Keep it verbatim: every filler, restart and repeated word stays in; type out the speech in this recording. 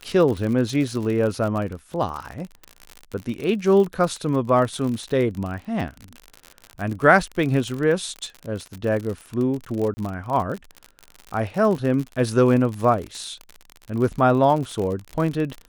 killed him as easily as I might a fly, but the age-old custom of Barsoom stayed my hand, and grasping his wrist as the dagger flew toward my heart, I held him as though in a vice, and with my longsword pointed